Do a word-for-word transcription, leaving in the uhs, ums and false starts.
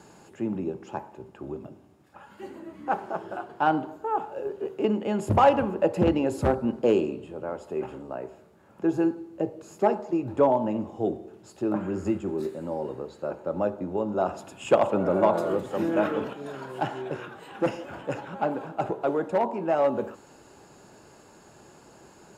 extremely attractive to women. And uh, in, in spite of attaining a certain age at our stage in life, there's a, a slightly dawning hope still residual in all of us that there might be one last shot in the locker of some kind. I'm, I, we're talking now in the